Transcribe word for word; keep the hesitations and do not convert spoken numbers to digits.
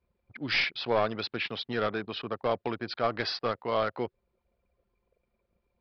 už svolání bezpečnostní rady, to jsou taková politická gesta, taková jako